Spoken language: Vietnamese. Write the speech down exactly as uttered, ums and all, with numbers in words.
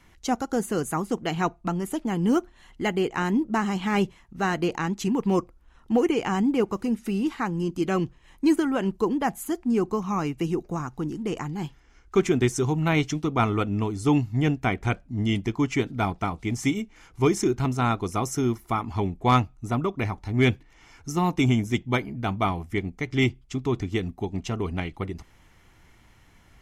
cho các cơ sở giáo dục đại học bằng ngân sách nhà nước là đề án ba hai hai và đề án chín một một. Mỗi đề án đều có kinh phí hàng nghìn tỷ đồng, nhưng dư luận cũng đặt rất nhiều câu hỏi về hiệu quả của những đề án này. Câu chuyện thời sự hôm nay chúng tôi bàn luận nội dung nhân tài thật nhìn từ câu chuyện đào tạo tiến sĩ với sự tham gia của giáo sư Phạm Hồng Quang, Giám đốc Đại học Thái Nguyên. Do tình hình dịch bệnh đảm bảo việc cách ly, chúng tôi thực hiện cuộc trao đổi này qua điện thoại.